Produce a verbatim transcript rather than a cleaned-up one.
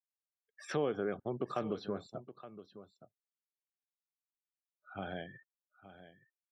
そうですよね。ほんと感動しました。ほんと感動しました。はい。はい。